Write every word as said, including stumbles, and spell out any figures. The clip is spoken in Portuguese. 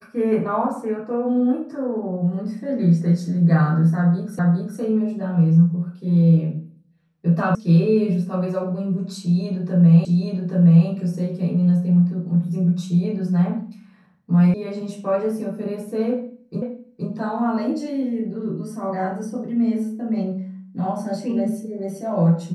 Porque, nossa, eu tô muito, muito feliz de ter te ligado. Eu sabia que, sabia que você ia me ajudar mesmo, porque eu tava com queijos, talvez algum embutido também, embutido também, que eu sei que em Minas tem muito, muitos embutidos, né? Mas a gente pode, assim, oferecer. Então, além de, do, dos salgados, sobremesas também. Nossa, acho que vai Sim. ser, vai ser ótimo.